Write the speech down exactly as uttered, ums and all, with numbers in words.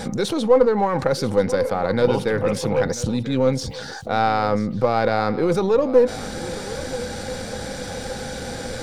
This was one of their more impressive wins, I thought. I know that there have been some kind of sleepy ones, um, but um, it was a little bit